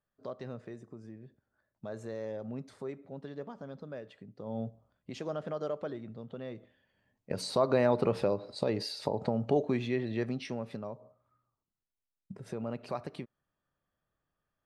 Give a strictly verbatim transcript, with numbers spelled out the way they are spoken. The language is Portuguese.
Tottenham fez, inclusive. Mas é muito foi por conta de departamento médico. Então. E chegou na final da Europa League, então não tô nem aí. É só ganhar o troféu, só isso. Faltam poucos dias, dia vinte e um a final. Da semana que quarta que